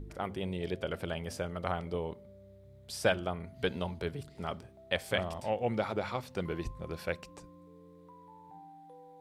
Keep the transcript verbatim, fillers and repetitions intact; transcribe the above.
antingen nyligt eller för länge sedan, men det har ändå sällan be- någon bevittnad effekt. Ja, om det hade haft en bevittnad effekt